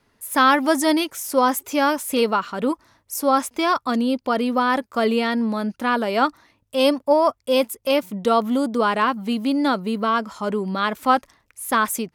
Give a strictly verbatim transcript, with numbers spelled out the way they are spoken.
सार्वजनिक स्वास्थ्य सेवाहरू स्वास्थ्य अनि परिवार कल्याण मन्त्रालय एमओएचएफडब्ल्यूद्वारा विभिन्न विभागहरूमार्फत शासित